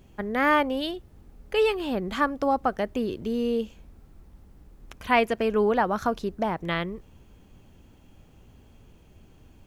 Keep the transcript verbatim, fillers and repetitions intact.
ก่อนหน้านี้ก็ยังเห็นทำตัวปกติดีใครจะไปรู้แหละว่าเขาคิดแบบนั้น